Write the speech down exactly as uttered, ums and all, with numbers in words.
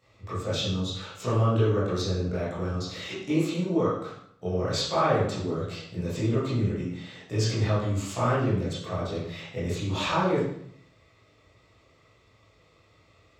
professionals from underrepresented backgrounds. If you work or aspire to work in the theater community, this can help you find your next project. And if you hire